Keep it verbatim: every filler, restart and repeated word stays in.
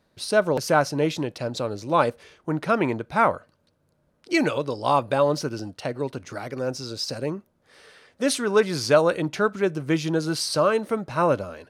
several assassination attempts on his life when coming into power. You know, the law of balance that is integral to Dragonlance as a setting. This religious zealot interpreted the vision as a sign from Paladine,